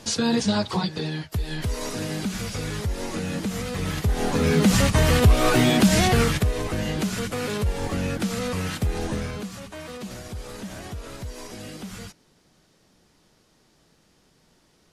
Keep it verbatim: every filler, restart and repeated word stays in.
Said it's not quite there.